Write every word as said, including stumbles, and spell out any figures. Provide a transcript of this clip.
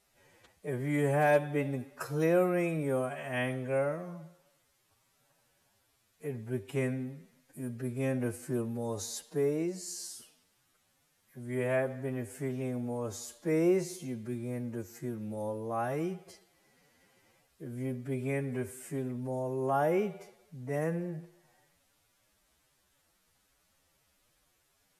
If you have been clearing your anger, it begin, you begin to feel more space. If you have been feeling more space, you begin to feel more light. If you begin to feel more light, then